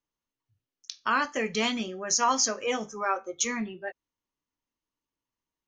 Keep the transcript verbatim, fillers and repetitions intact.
Arthur Denny was also ill throughout the journey, but